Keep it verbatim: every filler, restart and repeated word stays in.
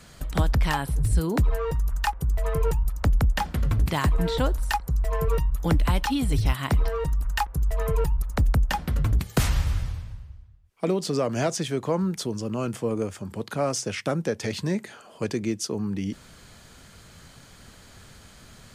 Podcast zu Datenschutz und I T-Sicherheit. Hallo zusammen, herzlich willkommen zu unserer neuen Folge vom Podcast Der Stand der Technik. Heute geht es um die